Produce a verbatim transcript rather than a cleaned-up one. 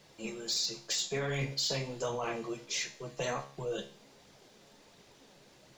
He was experiencing the language without words.